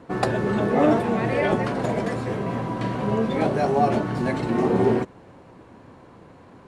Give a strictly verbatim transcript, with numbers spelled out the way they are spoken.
You got that lot of next to